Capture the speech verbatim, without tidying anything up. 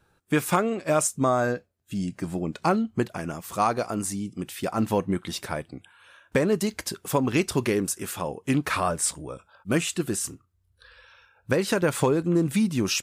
Wir fangen erstmal wie gewohnt an mit einer Frage an Sie mit vier Antwortmöglichkeiten. Benedikt vom Retro Games e V in Karlsruhe möchte wissen, welcher der folgenden Videospiele